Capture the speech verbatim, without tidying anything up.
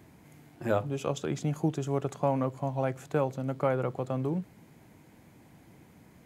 Ja. Dus als er iets niet goed is, wordt het gewoon ook gewoon gelijk verteld en dan kan je er ook wat aan doen.